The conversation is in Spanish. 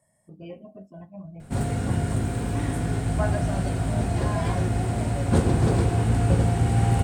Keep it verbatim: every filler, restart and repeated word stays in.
Porque hay otras personas que nos dejan cuando son de